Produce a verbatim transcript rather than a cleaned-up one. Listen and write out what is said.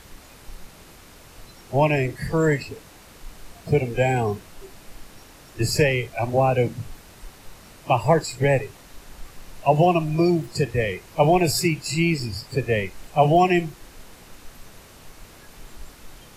I want to encourage you. Put them down. Just say, I'm wide open. My heart's ready. I want to move today. I want to see Jesus today. I want him